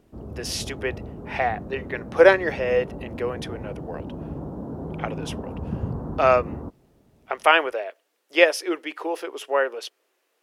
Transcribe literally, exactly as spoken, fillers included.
this stupid hat that you're going to put on your head and go into another world, out of this world. Um, I'm fine with that. Yes, it would be cool if it was wireless.